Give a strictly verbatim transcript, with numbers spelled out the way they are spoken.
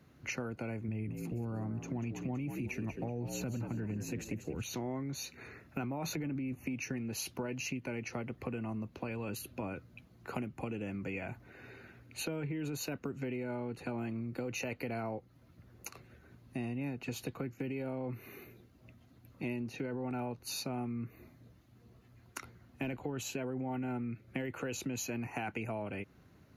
chart that I've made for um, twenty twenty featuring all seven hundred sixty-four songs. And I'm also going to be featuring the spreadsheet that I tried to put in on the playlist but couldn't put it in, but yeah. So here's a separate video telling go check it out. And yeah, just a quick video. And to everyone else, um, and of course everyone, um, Merry Christmas and Happy Holiday.